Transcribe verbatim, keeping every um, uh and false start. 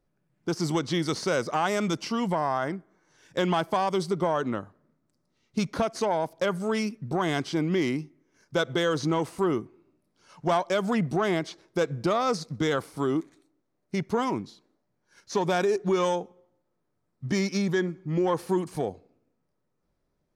This is what Jesus says. I am the true vine, and my Father's the gardener. He cuts off every branch in me that bears no fruit, while every branch that does bear fruit, he prunes, so that it will be even more fruitful.